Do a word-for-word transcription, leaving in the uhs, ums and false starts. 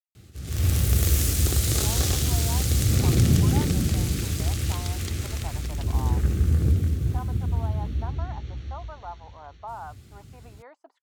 Tell the triple A S number at the silver level or above to receive a year subscription.